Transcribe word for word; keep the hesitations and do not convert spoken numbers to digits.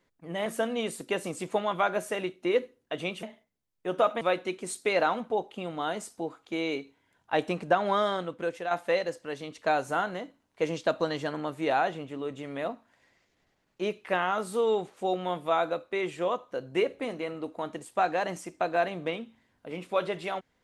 Nessa nisso, que assim, se for uma vaga C L T, a gente, eu tô pensando, vai ter que esperar um pouquinho mais, porque aí tem que dar um ano pra eu tirar férias pra gente casar, né? Porque a gente tá planejando uma viagem de lua de mel. E caso for uma vaga P J, dependendo do quanto eles pagarem, se pagarem bem, a gente pode adiar um